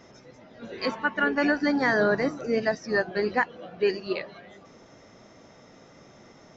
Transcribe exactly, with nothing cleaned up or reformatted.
Es patrón de los leñadores y de la ciudad belga de Lier.